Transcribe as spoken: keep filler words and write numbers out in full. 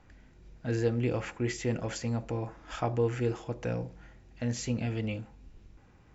Assembly of Christians of Singapore Harbour Ville Hotel and Sing Avenue